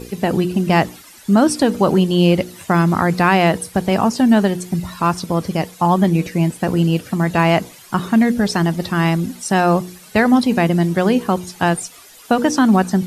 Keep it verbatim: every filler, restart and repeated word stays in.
that we can get most of what we need from our diets, but they also know that it's impossible to get all the nutrients that we need from our diet one hundred percent of the time. So their multivitamin really helps us focus on what's important.